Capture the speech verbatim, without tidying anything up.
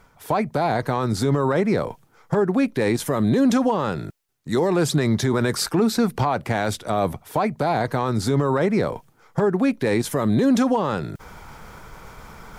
Fight Back on Zoomer Radio. Heard weekdays from noon to one. You're listening to an exclusive podcast of Fight Back on Zoomer Radio. Heard weekdays from noon to one.